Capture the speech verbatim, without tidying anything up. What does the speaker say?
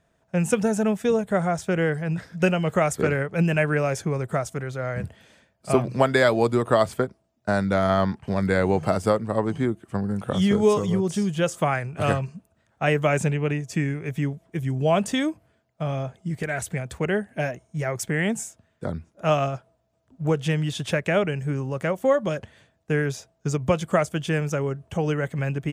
And sometimes I don't feel like a CrossFitter, and then I'm a CrossFitter, yeah. and then I realize who other CrossFitters are. And so um, one day I will do a CrossFit, and um, one day I will pass out and probably puke from doing CrossFit. You will, so you will do just fine. Okay. Um, I advise anybody to, if you if you want to, uh, you can ask me on Twitter at Yao Experience. Done. Uh, what gym you should check out and who to look out for, but there's there's a bunch of CrossFit gyms I would totally recommend to people.